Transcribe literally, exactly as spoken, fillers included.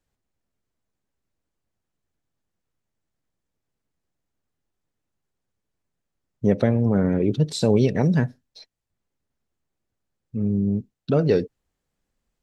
Nhà văn mà yêu thích sao Nguyễn Nhật Ánh ha. Ừm, đó giờ